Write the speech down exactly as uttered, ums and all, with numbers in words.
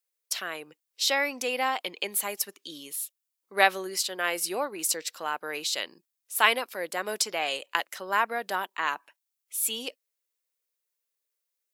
time, sharing data and insights with ease. Revolutionize your research collaboration. Sign up for a demo today at Collabora dot app. See